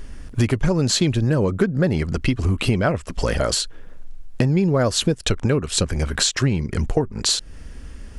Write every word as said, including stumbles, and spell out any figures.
The Capellans seemed to know a good many of the people who came out of the playhouse, and meanwhile Smith took note of something of extreme importance.